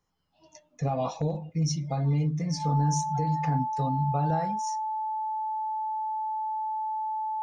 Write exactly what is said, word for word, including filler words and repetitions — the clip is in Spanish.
Trabajó principalmente en zonas del cantón Valais.